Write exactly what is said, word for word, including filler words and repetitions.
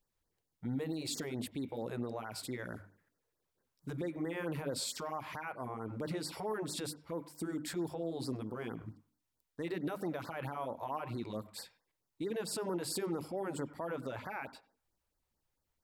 many strange people in the last year. The big man had a straw hat on, but his horns just poked through two holes in the brim. They did nothing to hide how odd he looked. Even if someone assumed the horns were part of the hat,